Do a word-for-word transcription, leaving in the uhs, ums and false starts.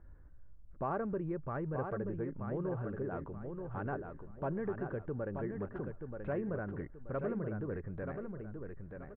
பாரம்பரிய பாய்மர படகுகள் மோனோஹல்கள் ஆகும். ஆனால் பன்னடுக்கு கட்டுமரங்கள் மற்றும் ட்ரைமரான்கள் பிரபலமடைந்து வருகின்றன.